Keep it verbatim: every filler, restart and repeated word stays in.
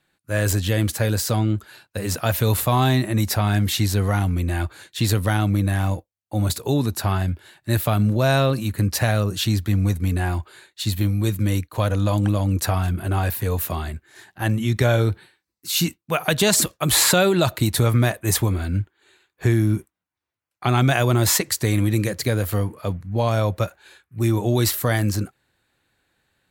There's a James Taylor song that is, I feel fine anytime she's around me now. She's around me now almost all the time. And if I'm well, you can tell that she's been with me now. She's been with me quite a long, long time and I feel fine. And you go, she, well, I just, I'm so lucky to have met this woman who, and I met her when I was sixteen. We didn't get together for a, a while, but we were always friends. And